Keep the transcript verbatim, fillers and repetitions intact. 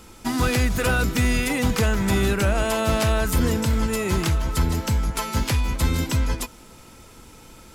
Мы тропинками разными